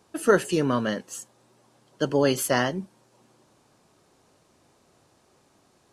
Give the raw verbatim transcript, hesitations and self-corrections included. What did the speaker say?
"For a few moments," the boy said.